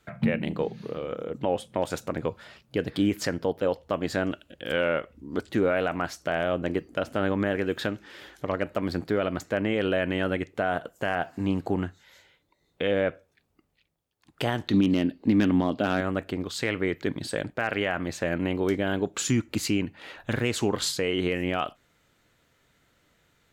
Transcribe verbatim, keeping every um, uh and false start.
niin kuin, nousesta niin kuin, jotenkin itsen toteuttamisen työelämästä ja jotenkin tästä niin kuin merkityksen rakentamisen työelämästä ja niin edelleen, niin jotenkin tämä, tämä niin kuin, kääntyminen nimenomaan tähän jotenkin niin kuin selviytymiseen, pärjäämiseen, niin kuin ikään kuin psyykkisiin resursseihin ja